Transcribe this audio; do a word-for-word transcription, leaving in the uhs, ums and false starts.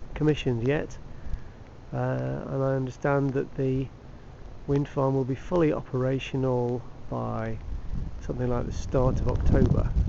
commissioned yet, uh, and I understand that the wind farm will be fully operational by something like the start of October.